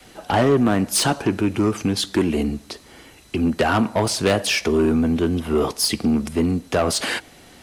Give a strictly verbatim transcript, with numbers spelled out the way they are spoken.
all mein Zappelbedürfnis gelinnt im Darm auswärts strömenden würzigen Wind aus